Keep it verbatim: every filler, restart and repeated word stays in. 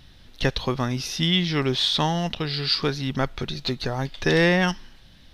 quatre-vingts ici, je le centre, je choisis ma police de caractère.